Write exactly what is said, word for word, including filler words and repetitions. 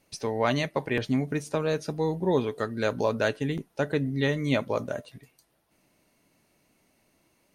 Повествование по-прежнему представляет собой угрозу как для обладателей, так и для необладателей.